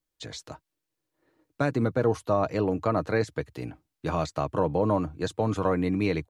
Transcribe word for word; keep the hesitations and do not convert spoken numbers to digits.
Päätimme perustaa Ellun Kanat Respektin ja haastaa pro bonon ja sponsoroinnin mielikuvia